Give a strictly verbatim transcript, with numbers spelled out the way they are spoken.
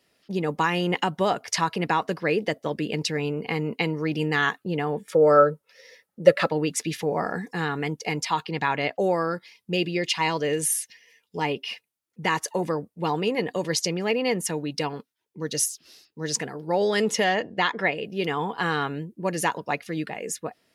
you know, buying a book, talking about the grade that they'll be entering and, and reading that, you know, for the couple weeks before, um, and, and talking about it. Or maybe your child is like, that's overwhelming and overstimulating. And so we don't, we're just, we're just going to roll into that grade, you know? Um, what does that look like for you guys? What,